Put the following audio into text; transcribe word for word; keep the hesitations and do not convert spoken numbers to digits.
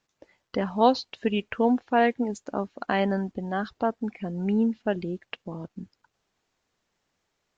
Der Horst für die Turmfalken ist auf einen benachbarten Kamin verlegt worden.